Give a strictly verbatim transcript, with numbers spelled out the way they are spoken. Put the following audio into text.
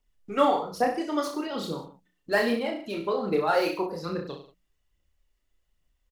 No, ¿sabes qué es lo más curioso? La línea del tiempo donde va Echo, que es donde todo